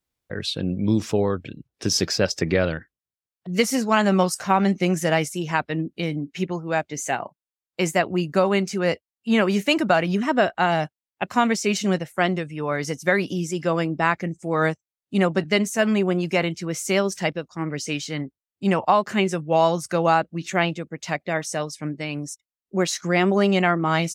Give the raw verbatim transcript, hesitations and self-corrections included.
and move forward to success together. This is one of the most common things that I see happen in people who have to sell, is that we go into it. You know, you think about it, you have a, a, a conversation with a friend of yours. It's very easy going back and forth, you know, but then suddenly when you get into a sales type of conversation, you know, all kinds of walls go up. We're trying to protect ourselves from things. We're scrambling in our minds